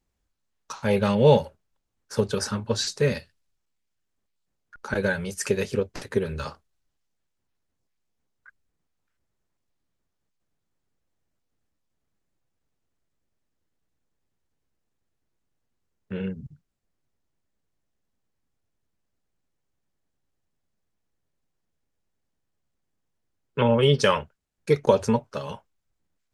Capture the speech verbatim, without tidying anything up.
海岸を早朝散歩して、貝殻見つけて拾ってくるんだ。うん。ああ、いいじゃん。結構集まった？